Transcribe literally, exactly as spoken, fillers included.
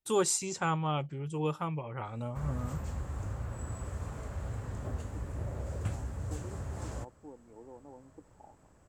做西餐嘛，比如做个汉堡啥的，嗯。我这个汉堡要做牛肉，那我们不炒呢？